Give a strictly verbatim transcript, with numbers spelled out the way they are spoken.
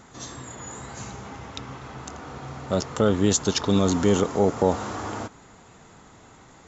отправь весточку на сбер okko